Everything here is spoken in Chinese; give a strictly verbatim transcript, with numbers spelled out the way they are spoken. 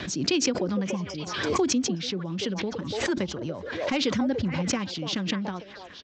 这些活动的价值不仅仅是王室的拨款四倍左右，还使他们的品牌价值上升到